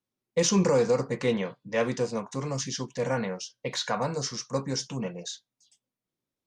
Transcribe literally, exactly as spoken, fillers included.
Es un roedor pequeño, de hábitos nocturnos y subterráneos, excavando sus propios túneles.